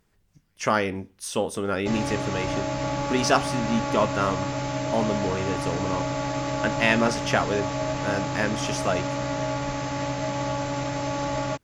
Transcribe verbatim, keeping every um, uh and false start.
try and sort something out. He needs information. But he's absolutely goddamn on the money that it's Ulmanor. And M has a chat with him, and M's just like,